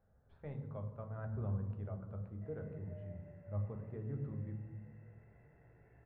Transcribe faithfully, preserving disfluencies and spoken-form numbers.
Fényt kaptam, már tudom, hogy ki rakta ki. Görög Józsi rakott ki egy YouTube